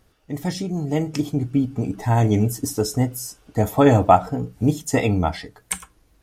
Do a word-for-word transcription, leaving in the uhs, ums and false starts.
In verschiedenen ländlichen Gebieten Italiens ist das Netz der Feuerwachen nicht sehr engmaschig.